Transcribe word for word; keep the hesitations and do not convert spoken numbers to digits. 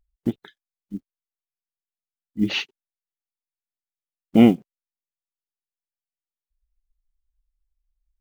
X. 음. 이십. 음.